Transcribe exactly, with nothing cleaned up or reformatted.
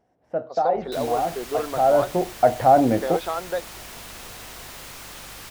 सत्ताईस मार्च अठारह सौ अट्ठानवे को